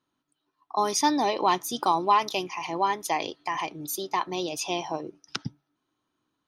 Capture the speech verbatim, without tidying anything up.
外甥女話知港灣徑係喺灣仔，但係唔知搭咩野車去